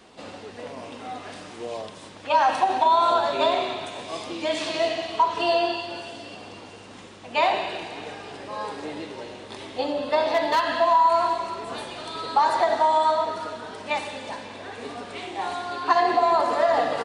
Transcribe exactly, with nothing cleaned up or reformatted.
Yeah, football again. Just here, hockey. Again. Invention netball, basketball. Yes, handball. Good.